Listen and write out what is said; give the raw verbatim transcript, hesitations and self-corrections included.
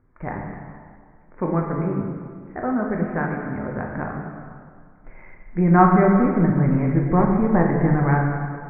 Okay. For more from me, head on over to Shani Piniella dot com. The inaugural season of Lineage is brought to you by the generosity